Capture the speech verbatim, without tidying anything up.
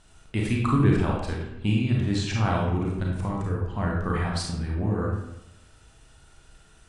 If he could have helped it, he and his child would have been farther apart perhaps than they were.